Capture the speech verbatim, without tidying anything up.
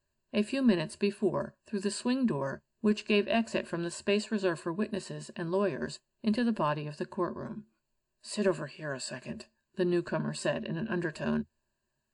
a few minutes before through the swing door which gave exit from the space reserved for witnesses and lawyers into the body of the courtroom. "Sit over here a second," the newcomer said in an undertone.